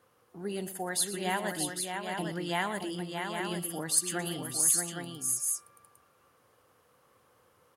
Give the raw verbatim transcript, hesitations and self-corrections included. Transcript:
reinforce reality, and reality reinforce dreams.